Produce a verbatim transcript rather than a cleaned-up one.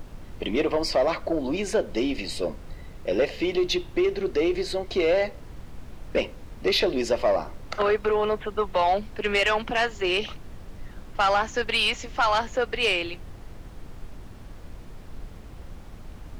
Primeiro vamos falar com Luísa Davidson. Ela é filha de Pedro Davidson, que é... Bem, deixa a Luísa falar. Oi, Bruno, tudo bom? Primeiro é um prazer falar sobre isso e falar sobre ele.